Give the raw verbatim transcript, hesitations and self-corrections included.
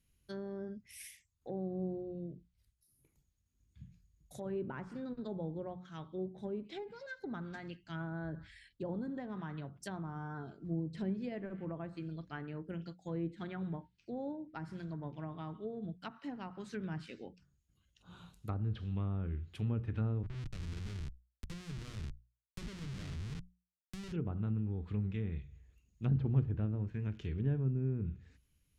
음, 어, 거의 맛있는 거 먹으러 가고 거의 퇴근하고 만나니까 여는 데가 많이 없잖아. 뭐 전시회를 보러 갈 수 있는 것도 아니고 그러니까 거의 저녁 먹고 맛있는 거 먹으러 가고 뭐 카페 가고 술 마시고. 나는 정말 정말 대단하다고 사람들을 만나는 거 그런 게 난 정말 대단하다고 생각해. 왜냐면은